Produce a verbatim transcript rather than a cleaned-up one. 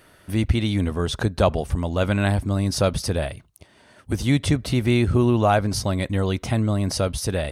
V P D universe could double from eleven point five million subs today. With YouTube T V, Hulu Live, and Sling at nearly ten million subs today,